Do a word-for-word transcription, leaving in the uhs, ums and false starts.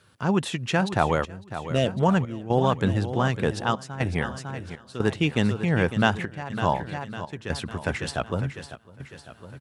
I would suggest, however, that one of you roll up in his blankets outside here, so that he can hear if Master Tad calls, suggested Professor Zeppelin.